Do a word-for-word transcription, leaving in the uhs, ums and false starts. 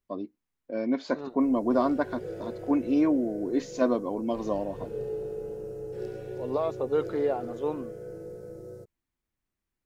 دي آه، نفسك مم. تكون موجودة عندك هت... هتكون ايه، وايه السبب او المغزى وراها؟ والله يا صديقي، أنا أظن